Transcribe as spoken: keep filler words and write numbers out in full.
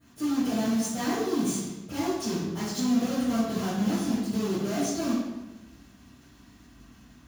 Someone can understand this, can't you? As Jim don't want to have nothing to do with Weston.